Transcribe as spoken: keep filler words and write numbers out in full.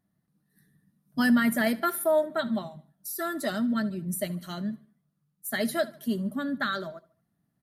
外賣仔不慌不忙，雙掌混圓成盾，使出乾坤大挪移